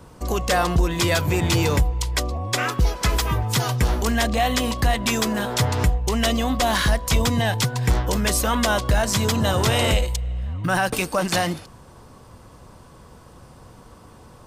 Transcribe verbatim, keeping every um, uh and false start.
kutambulia vilio. Una gali kadi una, una nyumba hati una, umesoma kazi una we, mahake kwanza